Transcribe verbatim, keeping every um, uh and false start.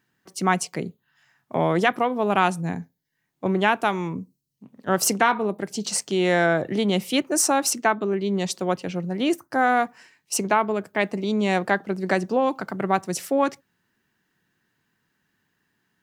тематикой. Я пробовала разное. У меня там всегда была практически линия фитнеса, всегда была линия, что вот я журналистка, всегда была какая-то линия, как продвигать блог, как обрабатывать фотки.